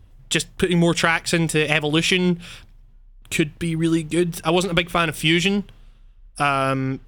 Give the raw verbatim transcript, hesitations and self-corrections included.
just putting more tracks into Evolution could be really good. I wasn't a big fan of Fusion. Um,